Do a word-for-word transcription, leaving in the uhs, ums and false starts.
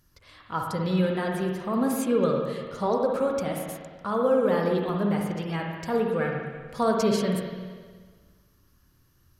After neo-Nazi Thomas Sewell called the protests "our rally" on the messaging app Telegram, politicians